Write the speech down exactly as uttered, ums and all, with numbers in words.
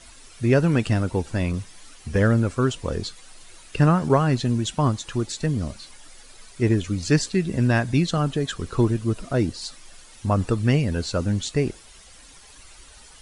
The other mechanical thing, there in the first place, cannot rise in response to its stimulus. It is resisted in that these objects were coated with ice, month of May in a southern state.